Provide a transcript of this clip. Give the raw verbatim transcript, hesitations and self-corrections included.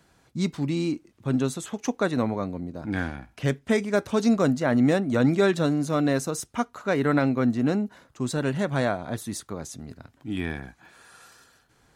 이 불이 번져서 속초까지 넘어간 겁니다. 네. 개폐기가 터진 건지 아니면 연결 전선에서 스파크가 일어난 건지는 조사를 해봐야 알 수 있을 것 같습니다. 예.